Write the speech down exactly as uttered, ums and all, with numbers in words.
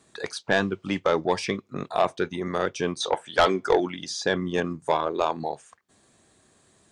expandably by Washington after the emergence of young goalie Semyon Varlamov.